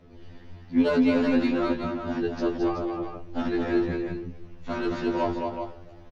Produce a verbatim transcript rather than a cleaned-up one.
ينادي المدينة أهل التقوى أهل العلم أهل الخبرة